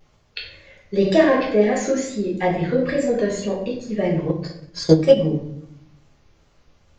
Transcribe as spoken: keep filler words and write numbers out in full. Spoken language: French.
Les caractères associés à des représentations équivalentes sont égaux.